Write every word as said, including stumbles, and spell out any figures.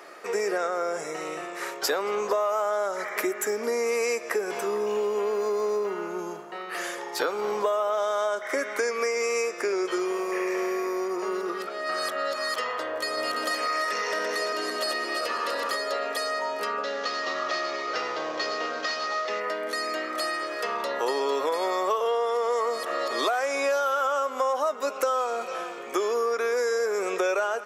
चंबा कितने कदूर, चंबा कितने कदूर। ओ हो हो लाइया मोहब्बता दूर दराज